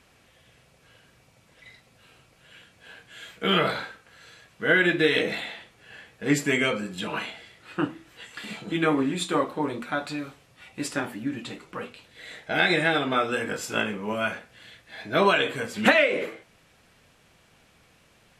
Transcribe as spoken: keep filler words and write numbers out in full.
Ugh, buried to dead. They stick up the joint. You know, when you start quoting Cocktail, it's time for you to take a break. I can handle my liquor, sonny boy. Nobody cuts me. Hey!